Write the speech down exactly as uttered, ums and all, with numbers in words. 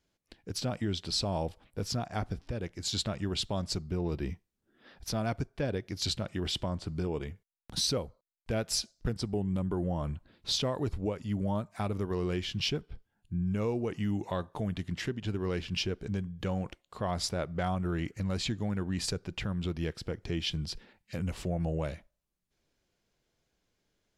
It's not yours to solve. That's not apathetic. It's just not your responsibility. It's not apathetic. It's just not your responsibility. So that's principle number one. Start with what you want out of the relationship. Know what you are going to contribute to the relationship, and then don't cross that boundary unless you're going to reset the terms or the expectations in a formal way.